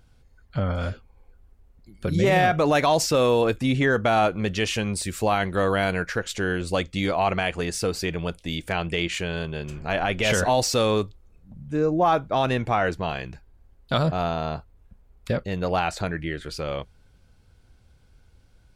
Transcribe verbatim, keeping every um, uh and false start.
Uh, but yeah, not. But like also, if you hear about magicians who fly and grow around or tricksters, like do you automatically associate them with the Foundation? And I, I guess sure. also the lot on Empire's mind. Uh-huh. Uh, yep. In the last hundred years or so.